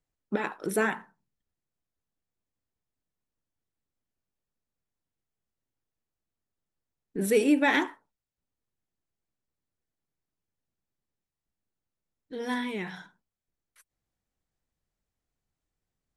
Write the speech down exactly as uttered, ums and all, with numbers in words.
Bạo dạn. Dĩ vãng. Lai à?